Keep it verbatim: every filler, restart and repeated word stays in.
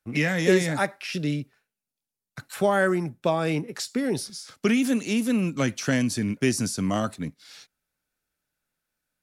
Yeah, yeah, is yeah. actually acquiring, buying experiences. But even even like trends in business and marketing.